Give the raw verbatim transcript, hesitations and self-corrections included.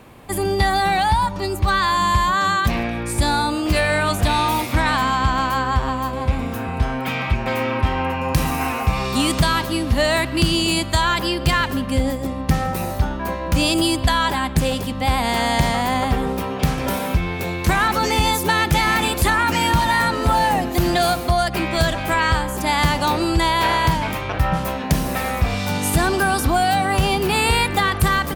Another opens wide. Some girls don't cry. You thought you hurt me, you thought you got me good. Then you thought I'd take you back. Problem is my daddy taught me what I'm worth, and no boy can put a price tag on that. Some girls worry and need that type of